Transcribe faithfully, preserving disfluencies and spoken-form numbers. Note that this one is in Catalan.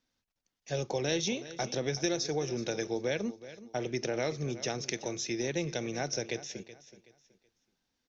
El Col·legi, a través de la seua Junta de Govern, arbitrarà els mitjans que considere encaminats a aquest fi.